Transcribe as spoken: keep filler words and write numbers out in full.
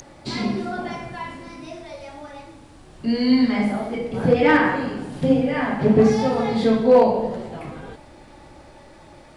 Hum, mas será? Será que a pessoa que jogou